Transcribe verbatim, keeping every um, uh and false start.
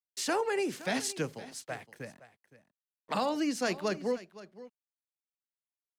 so many so festivals many back then. Back then. All these like All like these, world. Like, like world